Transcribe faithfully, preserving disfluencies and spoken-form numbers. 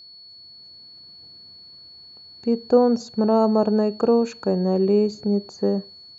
питон с мраморной крошкой на лестнице